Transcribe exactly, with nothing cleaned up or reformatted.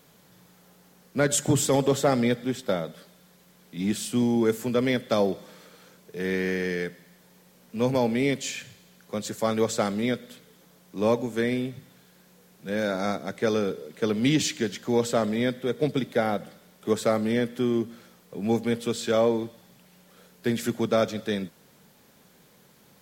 na discussão do orçamento do Estado. E isso é fundamental. É, normalmente, quando se fala em orçamento, logo vem, né, a, aquela, aquela mística de que o orçamento é complicado, que o orçamento, o movimento social tem dificuldade de entender.